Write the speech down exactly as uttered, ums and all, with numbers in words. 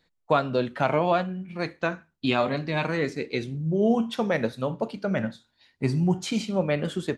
Cuando el carro va en recta y ahora el D R S es mucho menos, no un poquito menos, es muchísimo menos susceptible